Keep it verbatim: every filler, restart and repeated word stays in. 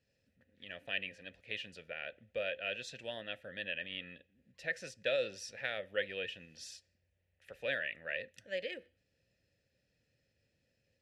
you know, findings and implications of that. But uh, just to dwell on that for a minute, I mean, Texas does have regulations for flaring, right? They do.